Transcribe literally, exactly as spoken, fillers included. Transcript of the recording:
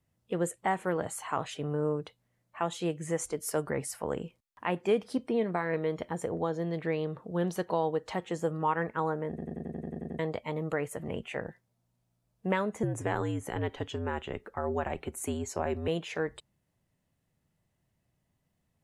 It was effortless how she moved, how she existed so gracefully. I did keep the environment as it was in the dream, whimsical with touches of modern elements and an embrace of nature. Mountains, valleys, and a touch of magic are what I could see, so I made sure to